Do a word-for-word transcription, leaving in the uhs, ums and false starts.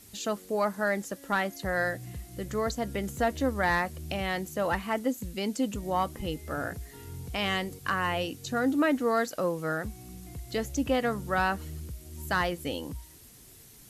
for her and surprised her. The drawers had been such a wreck, and so I had this vintage wallpaper, and I turned my drawers over just to get a rough sizing.